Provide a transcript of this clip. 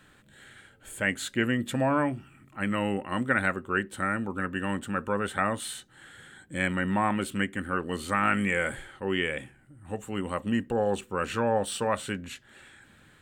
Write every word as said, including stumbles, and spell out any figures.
Thanksgiving tomorrow. I know I'm going to have a great time. We're going to be going to my brother's house, and my mom is making her lasagna. Oh, yeah. Hopefully we'll have meatballs, brajol, sausage.